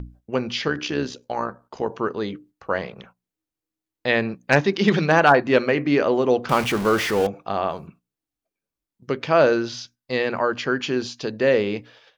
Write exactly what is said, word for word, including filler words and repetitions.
when churches aren't corporately praying. And I think even that idea may be a little controversial um, because in our churches today,